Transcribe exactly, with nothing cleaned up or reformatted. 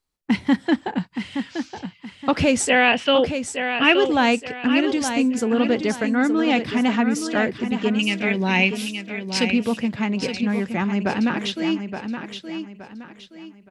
Okay, Sarah. So, okay, Sarah. I would so, like, Sarah, I'm going to do like, things a little bit different. Normally, I kind of have you start the beginning of your life so people can kind of get to know your family, but I'm actually, but I'm actually, but I'm actually.